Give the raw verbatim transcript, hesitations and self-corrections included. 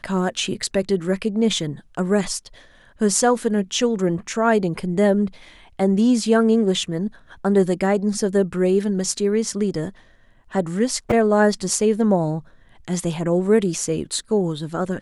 caught, she expected recognition, arrest, herself and her children tried and condemned, and these young Englishmen, under the guidance of their brave and mysterious leader, had risked their lives to save them all, as they had already saved scores of others.